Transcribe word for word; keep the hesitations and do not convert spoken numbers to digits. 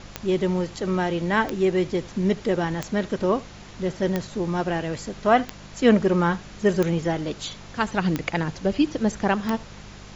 የደሞዝ ጭማሪና የበጀት ምደባን አስመልክቶ ለተነሱ ማብራሪያዎች ሰጥቷል። ጽዮን ግርማ ዝርዝሩን ይዛለች። ከ11 ቀናት በፊት መስከረም